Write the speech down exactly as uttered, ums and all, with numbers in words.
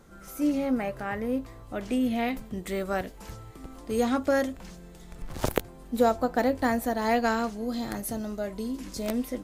सी है मैकाले और डी है ड्रेवर। तो यहाँ पर जो आपका करेक्ट आंसर आएगा वो है आंसर नंबर डी, जेम्स